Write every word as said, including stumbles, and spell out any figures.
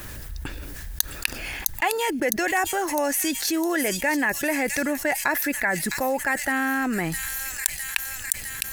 Enye gbedoɖaƒexɔ si tsiwo le Ghana kple ʋetoɖoƒe Afrika dukɔwo katã me.